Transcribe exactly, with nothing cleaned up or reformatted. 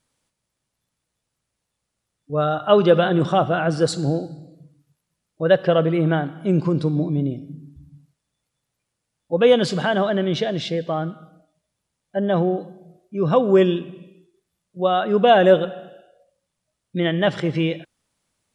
وأوجب أن يخاف أعز اسمه وذكر بالإيمان إن كنتم مؤمنين. وبين سبحانه أن من شأن الشيطان أنه يهول ويبالغ من النفخ في